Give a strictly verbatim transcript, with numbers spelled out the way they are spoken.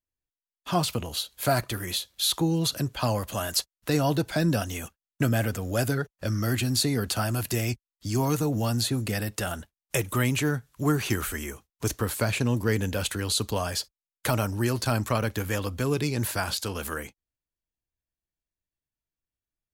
Hospitals, factories, schools, and power plants, they all depend on you. No matter the weather, emergency, or time of day, you're the ones who get it done. At Grainger, we're here for you with professional-grade industrial supplies. Count on real-time product availability and fast delivery.